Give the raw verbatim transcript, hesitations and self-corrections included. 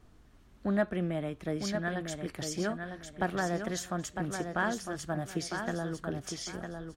Una primera i tradicional explicació parla de tres fonts principals dels beneficis de la localització.